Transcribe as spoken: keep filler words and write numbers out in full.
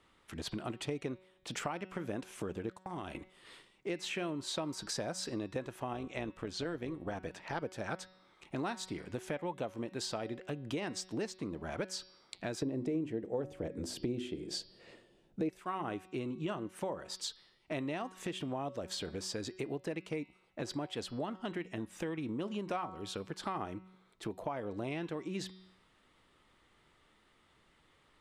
Effort has been undertaken to try to prevent further decline. It's shown some success in identifying and preserving rabbit habitat, and last year the federal government decided against listing the rabbits as an endangered or threatened species. They thrive in young forests, and now the Fish and Wildlife Service says it will dedicate as much as one hundred thirty million dollars over time to acquire land or easement